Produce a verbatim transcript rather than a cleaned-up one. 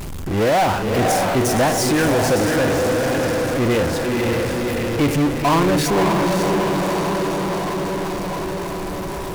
Yeah, it's, it's that serious of a thing. It is. If you honestly